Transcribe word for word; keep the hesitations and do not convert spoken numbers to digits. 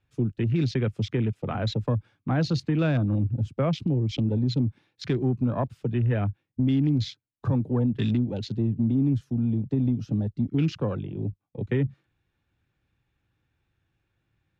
Det er helt sikkert forskelligt for dig. Så for mig så stiller jeg nogle spørgsmål, som der ligesom skal åbne op for det her meningskongruente liv, altså det meningsfulde liv, det liv, som at de ønsker at leve. Okay?